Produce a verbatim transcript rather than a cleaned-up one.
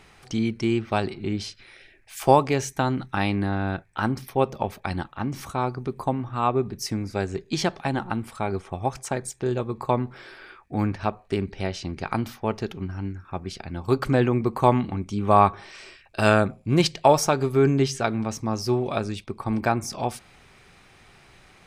die Idee, weil ich vorgestern eine Antwort auf eine Anfrage bekommen habe, beziehungsweise ich habe eine Anfrage für Hochzeitsbilder bekommen und habe dem Pärchen geantwortet und dann habe ich eine Rückmeldung bekommen und die war äh, nicht außergewöhnlich, sagen wir es mal so. Also ich bekomme ganz oft